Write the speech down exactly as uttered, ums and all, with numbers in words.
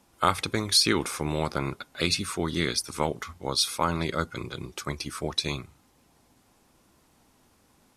After being sealed for more than eighty-four years, the vault was finally opened in twenty fourteen.